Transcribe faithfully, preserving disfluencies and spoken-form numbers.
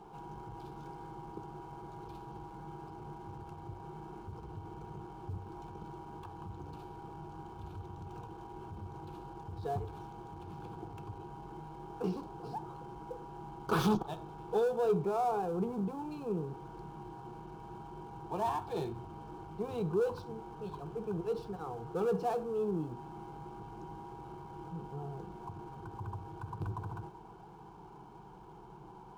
Oh my god, what are you doing? What happened? Dude, you glitched me. I'm freaking glitched now. Don't attack me. Oh my god.